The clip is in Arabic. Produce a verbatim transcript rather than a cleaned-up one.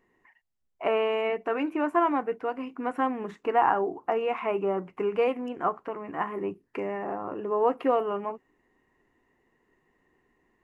آه طب انتي مثلا لما بتواجهك مثلا مشكلة او اي حاجة بتلجأي لمين اكتر من اهلك، آه لباباكي ولا لمامتك؟